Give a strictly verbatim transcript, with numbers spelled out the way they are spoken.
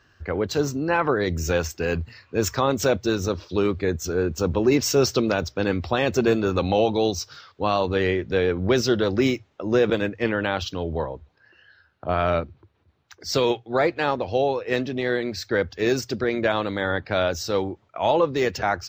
which has never existed. This concept is a fluke. It's a, it's a belief system that's been implanted into the Moguls while the, the wizard elite live in an international world. Uh, so right now, the whole engineering script is to bring down America. So all of the attacks